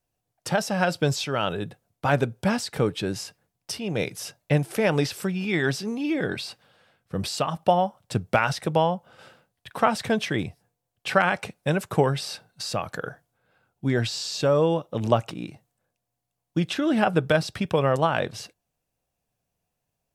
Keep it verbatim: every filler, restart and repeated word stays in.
Tessa has been surrounded by the best coaches, teammates, and families for years and years. From softball to basketball to cross country, track, and of course, soccer. We are so lucky. We truly have the best people in our lives.